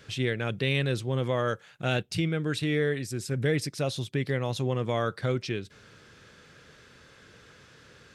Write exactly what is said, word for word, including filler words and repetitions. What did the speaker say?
year. Now, Dan is one of our uh, team members here. He's a very successful speaker and also one of our coaches.